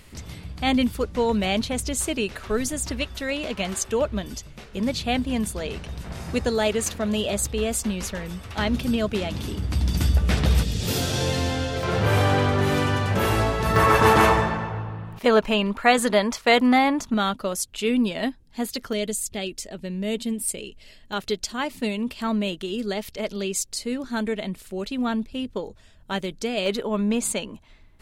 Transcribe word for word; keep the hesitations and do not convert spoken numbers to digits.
And in football, Manchester City cruises to victory against Dortmund in the Champions League. With the latest from the S B S Newsroom, I'm Camille Bianchi. Philippine President Ferdinand Marcos Junior has declared a state of emergency after Typhoon Kalmegi left at least two hundred forty-one people either dead or missing.